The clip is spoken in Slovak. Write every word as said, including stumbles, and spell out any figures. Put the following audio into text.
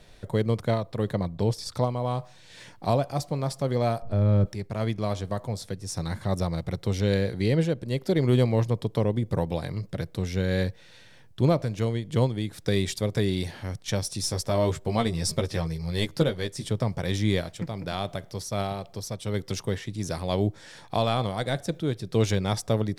Ako jednotka, trojka ma dosť sklamala, ale aspoň nastavila uh, tie pravidlá, že v akom svete sa nachádzame, pretože viem, že niektorým ľuďom možno toto robí problém, pretože tu na ten John, John Wick v tej štvrtej časti sa stáva už pomaly nesmrteľným. No niektoré veci, čo tam prežije a čo tam dá, tak to sa, to sa človek trošku aj šíti za hlavu. Ale áno, ak akceptujete to, že nastavili